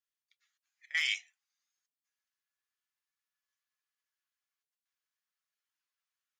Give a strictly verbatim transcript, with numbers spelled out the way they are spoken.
Hey.